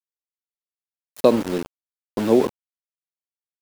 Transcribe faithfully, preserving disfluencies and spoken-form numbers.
Suddenly, from nowhere,